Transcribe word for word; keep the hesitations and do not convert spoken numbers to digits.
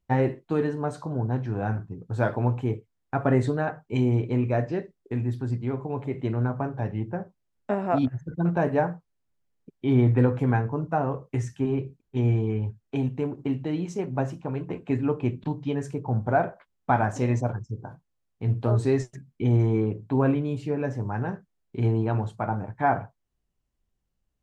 eh, tú eres más como un ayudante, o sea, como que aparece una, eh, el gadget, el dispositivo como que tiene una pantallita y Ajá. esta pantalla, eh, de lo que me han contado, es que eh, él te, él te dice básicamente qué es lo que tú tienes que comprar para hacer esa receta. o- Entonces, eh, tú al inicio de la semana, eh, digamos, para mercar.